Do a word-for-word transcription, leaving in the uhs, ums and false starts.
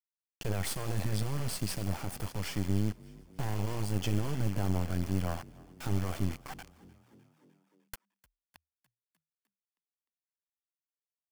که در سال هزار و سیصد و هفت خورشیدی آغاز جناب دماوندی را همراهی می‌کند.